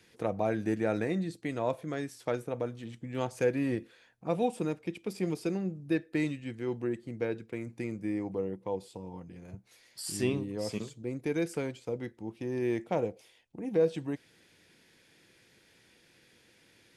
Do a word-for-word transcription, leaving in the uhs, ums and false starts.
O trabalho dele além de spin-off, mas faz o trabalho de, de uma série avulsa, né? Porque, tipo assim, você não depende de ver o Breaking Bad pra entender o Better Call Saul ali, né? E Sim, eu acho sim. isso bem interessante, sabe? Porque, cara, o universo de Breaking